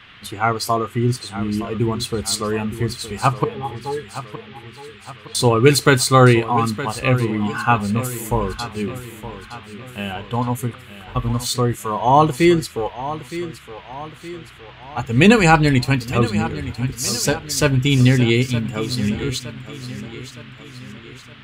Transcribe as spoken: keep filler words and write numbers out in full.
So we harvest all our fields because we, I do want to spread slurry on the fields because we have put a lot of slurry. So I will spread slurry on whatever we have enough for to do. Uh, I don't know if we have enough slurry for all the fields, for all the fields, for all the fields. At the minute we have nearly twenty thousand. We have nearly twenty, seventeen, nearly eighteen thousand liters.